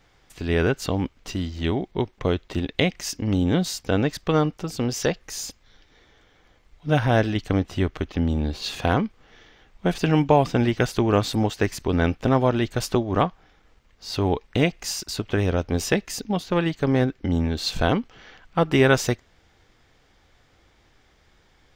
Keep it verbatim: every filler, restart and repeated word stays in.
ledet som tio upphöjt till x minus den exponenten som är sex. Och det här är lika med tio upphöjt till minus fem. Och eftersom basen är lika stora så måste exponenterna vara lika stora. Så x subtraherat med sex måste vara lika med minus fem. Addera sex.